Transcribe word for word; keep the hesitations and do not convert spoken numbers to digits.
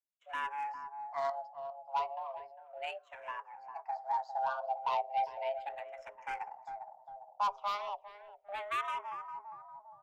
matters, and like always, nature matters because we're surrounded by this nature that is a privilege. That's right. Remember that.